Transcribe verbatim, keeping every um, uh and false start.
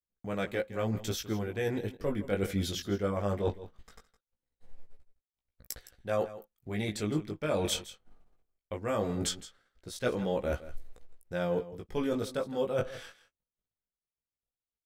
when I get round to screwing it in, it's probably better if you use a screwdriver handle. Now, we need to loop the belt around the stepper motor. Now, the pulley on the stepper motor,